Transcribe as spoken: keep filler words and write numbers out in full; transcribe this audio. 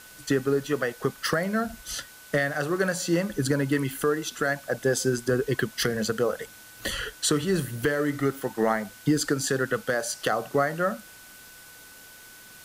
the ability of my equipped trainer. And as we're going to see him, it's going to give me thirty strength, and this is the equipped trainer's ability. So he is very good for grind. He is considered the best scout grinder.